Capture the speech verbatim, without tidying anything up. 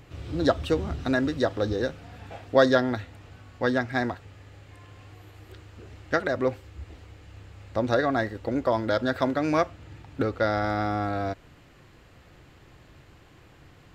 nó dập xuống đó. Anh em biết dập là vậy á, hoa văn này, hoa văn hai mặt rất đẹp luôn. Tổng thể con này cũng còn đẹp nha, không cắn mớp được. À...